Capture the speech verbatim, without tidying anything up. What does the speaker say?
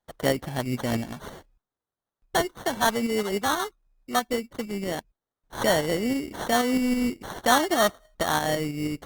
Like, have you done it? Thanks for having me, Rita. Lucky to be here. So, so, start off by